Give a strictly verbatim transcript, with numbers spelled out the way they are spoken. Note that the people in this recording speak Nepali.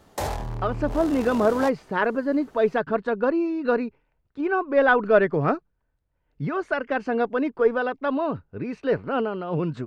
असफल निगमहरूलाई सार्वजनिक पैसा खर्च गरी गरी किन बेल आउट गरेको हँ? यो सरकारसँग पनि कोही बेला त म रिसले रन न हुन्छु।